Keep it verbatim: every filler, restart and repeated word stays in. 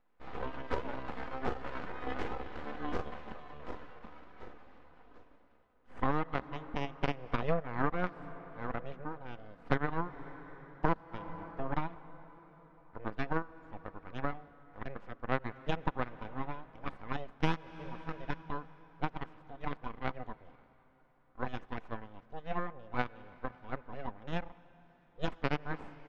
Son las veinte y treinta y una horas, ahora mismo del sábado doce de octubre. Como os digo, soy Pepe Aníbal, abrimos el programa ciento cuarenta y nueve de la sala esta, hicimos en directo desde las estudios de Radio Utopía. Hoy estáis solo en el estudio, ni Dan ni Jorge han podido venir, y esperemos